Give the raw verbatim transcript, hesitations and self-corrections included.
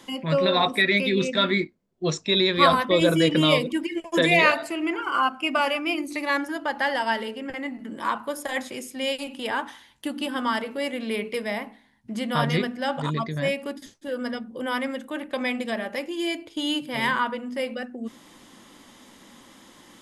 मतलब तो आप कह रही हैं उसके कि लिए उसका भी, भी, उसके लिए भी हाँ, तो आपको अगर देखना इसीलिए, होगा। क्योंकि मुझे चलिए। एक्चुअल में ना आपके बारे में इंस्टाग्राम से तो पता लगा, लेकिन मैंने आपको सर्च इसलिए किया क्योंकि हमारे कोई रिलेटिव है हाँ जिन्होंने जी, मतलब रिलेटिव है। आपसे कुछ, मतलब उन्होंने मुझको रिकमेंड करा था कि ये ठीक है, आप इनसे एक बार पूछ